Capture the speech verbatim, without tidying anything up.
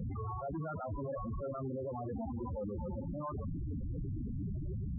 साथ ही साथ आपको अगर इंस्टाग्राम मिलेगा हमारे फॉलो कर सकते हैं। और